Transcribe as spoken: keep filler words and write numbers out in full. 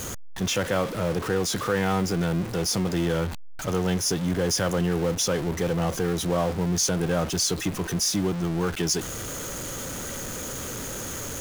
and check out uh, the Cradles of Crayons, and then the, some of the uh, other links that you guys have on your website. We'll get them out there as well when we send it out, just so people can see what the work is that